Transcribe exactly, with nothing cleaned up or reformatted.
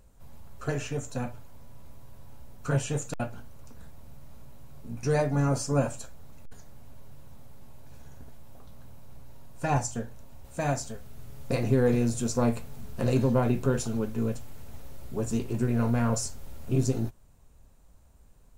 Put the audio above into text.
press shift up, press shift up, drag mouse left, faster, faster, and here it is just like an able-bodied person would do it with the Arduino mouse using